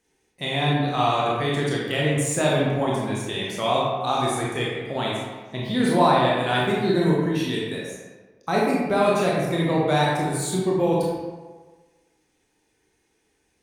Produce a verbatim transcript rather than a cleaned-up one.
And, uh, the Patriots are getting seven points in this game, so I'll obviously take the points. And here's why, and I think you're gonna appreciate this. I think Belichick is gonna go back to the Super Bowl